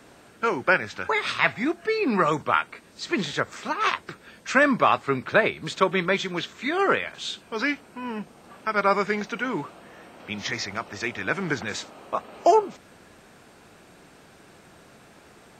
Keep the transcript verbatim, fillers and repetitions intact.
Oh, Bannister. Where have you been, Roebuck? It's been such a flap. Trembath from Claims told me Mason was furious. Was he? Hmm. I've had other things to do. Been chasing up this eight eleven business. Uh, on